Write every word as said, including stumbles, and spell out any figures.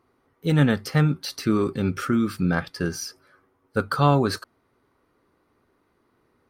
In an attempt to improve matters, the car was